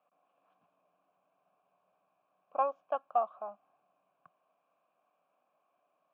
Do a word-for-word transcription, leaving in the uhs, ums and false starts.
просто каха